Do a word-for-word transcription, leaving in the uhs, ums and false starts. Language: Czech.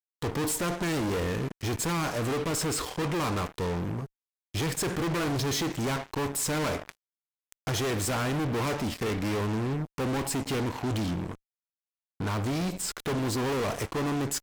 To podstatné je, že celá Evropa se shodla na tom, že chce problém řešit jako celek a že je v zájmu bohatých regionů pomoci těm chudým. Navíc k tomu zvolila ekonomicky